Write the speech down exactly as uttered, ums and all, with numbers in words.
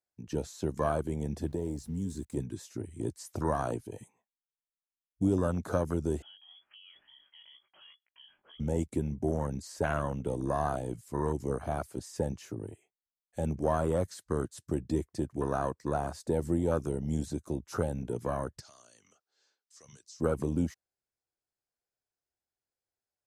just surviving in today's music industry. It's thriving. We'll uncover the Macon-born sound alive for over half a century, and why experts predict it will outlast every other musical trend of our time, from its revolution